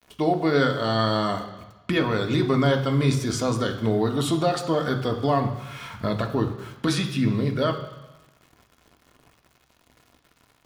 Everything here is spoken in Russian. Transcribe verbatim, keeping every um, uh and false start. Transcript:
чтобы, первое, либо на этом месте создать новое государство, это план такой позитивный, да,